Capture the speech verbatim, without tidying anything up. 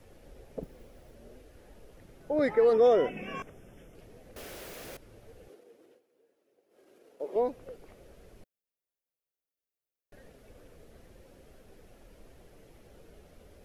Uy, qué buen gol. Ojo.